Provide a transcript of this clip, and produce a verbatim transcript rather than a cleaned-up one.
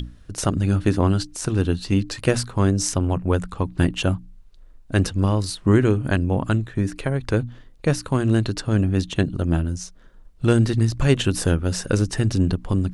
It's something of his honest solidity to Gascoigne's somewhat weathercock nature, and to Marl's ruder and more uncouth character Gascoigne lent a tone of his gentler manners, learned in his pagehood service as attendant upon the